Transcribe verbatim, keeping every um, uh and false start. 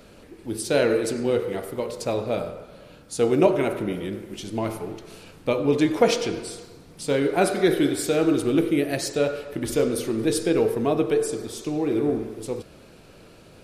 with Sarah it isn't working. I forgot to tell her. So we're not going to have communion, which is my fault, but we'll do questions. So as we go through the sermon, as we're looking at Esther, it could be sermons from this bit or from other bits of the story. They're all